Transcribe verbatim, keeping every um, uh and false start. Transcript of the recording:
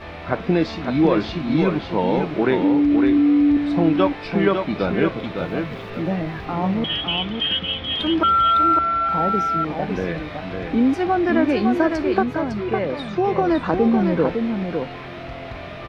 같은 해 십이월 십이일부터 올해 올해 성적 출력 기간을 기간을 네, 아무 아무 좀 더 좀 더 가야겠습니다. 네, 네. 임직원들에게 인사청탁과 함께 수억 원을 받은 혐의로